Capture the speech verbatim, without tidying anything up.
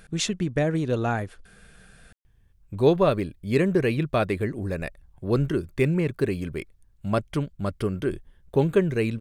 We should be buried alive. கோவாவில் இரண்டு ரயில் பாதைகள் உள்ளன, ஒன்று தென்மேற்கு ரயில்வே மற்றும் மற்றொன்று கொங்கன் ரயில்.